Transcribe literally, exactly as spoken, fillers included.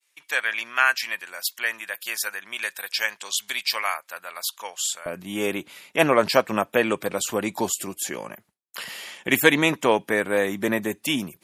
l'immagine della splendida chiesa del milletrecento sbriciolata dalla scossa di ieri e hanno lanciato un appello per la sua ricostruzione. Riferimento per i benedettini,